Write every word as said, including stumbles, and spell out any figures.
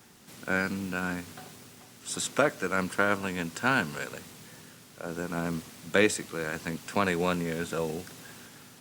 and I suspect that I'm traveling in time, really. Uh, that I'm basically, I think, twenty-one years old,